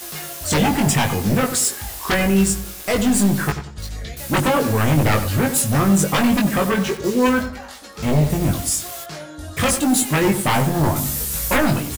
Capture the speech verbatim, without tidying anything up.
So you can tackle nooks, crannies, edges, and curves without worrying about drips, runs, uneven coverage, or anything else. Custom Spray five in one. Only